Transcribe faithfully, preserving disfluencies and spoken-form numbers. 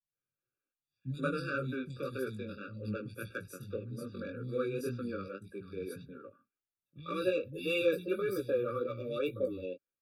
Men det här, du pratar just nu här om den perfekta stormen som är nu. Vad är det som gör att det sker just nu då? Ja, men det, det, det var ju med sig, jag hörde A I kommer